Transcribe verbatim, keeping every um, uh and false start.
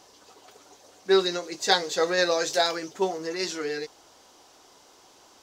building up my tanks, I realised how important it is really.